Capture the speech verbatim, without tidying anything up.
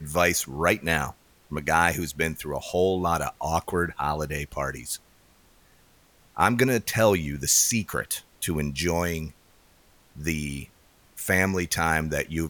advice right now from a guy who's been through a whole lot of awkward holiday parties. I'm going to tell you the secret to enjoying the family time that you